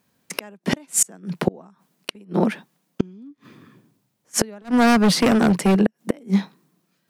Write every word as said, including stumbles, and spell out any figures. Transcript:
pressen på kvinnor. Mm. Så jag lämnar över scenen till dig.